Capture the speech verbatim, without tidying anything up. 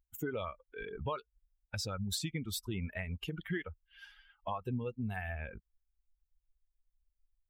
føler øh, vold, altså musikindustrien er en kæmpe køter, og den måde, den er